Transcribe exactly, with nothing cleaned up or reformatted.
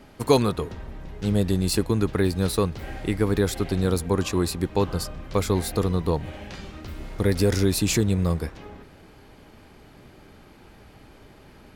«В комнату!» Немедленно секунды произнес он и, говоря что-то неразборчивое себе под нос, пошел в сторону дома. «Продержись еще немного».